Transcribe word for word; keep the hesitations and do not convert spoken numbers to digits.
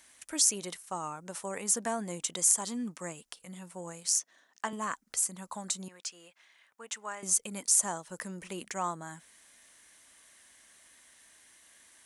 proceeded far before Isabel noted a sudden break in her voice, a lapse in her continuity, which was in itself a complete drama.